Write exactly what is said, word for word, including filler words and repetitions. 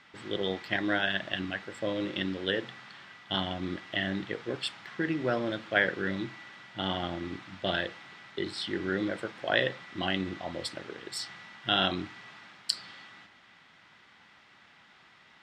little camera and microphone in the lid, um, and it works pretty well in a quiet room. Um, but is your room ever quiet? Mine almost never is. Um,